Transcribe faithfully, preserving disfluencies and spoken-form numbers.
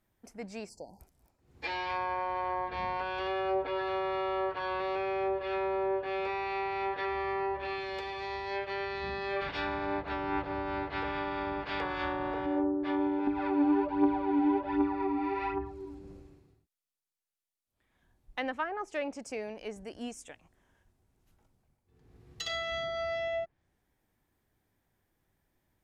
to the G string. And the final string to tune is the E string.